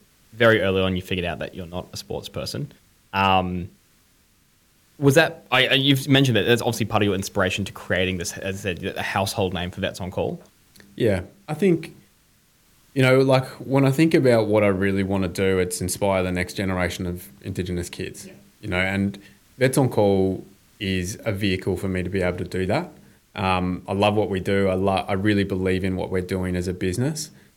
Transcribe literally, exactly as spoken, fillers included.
very early on you figured out that you're not a sports person. Um, was that, I, you've mentioned that that's obviously part of your inspiration to creating this, as I said, a household name for Vets on Call? Yeah, I think, you know, like when I think about what I really want to do, it's inspire the next generation of Indigenous kids, yeah. you know, and Vets on Call is a vehicle for me to be able to do that. Um, I love what we do. I, lo- I really believe in what we're doing as a business.